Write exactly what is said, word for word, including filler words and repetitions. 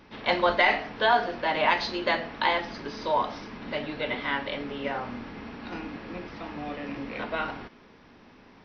And what that does is that it actually that adds to the sauce that you're gonna have in the um. um mix some water in there. About